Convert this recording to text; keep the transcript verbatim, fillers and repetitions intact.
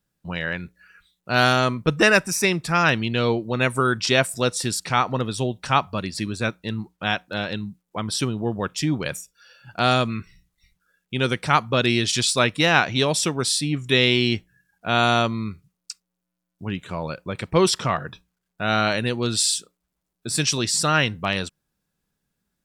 And um, but then at the same time, you know, whenever Jeff lets his cop, one of his old cop buddies, he was at in at uh, in I'm assuming World War Two with, um, you know, the cop buddy is just like, yeah, he also received a um, what do you call it, like a postcard, uh, and it was essentially signed by his.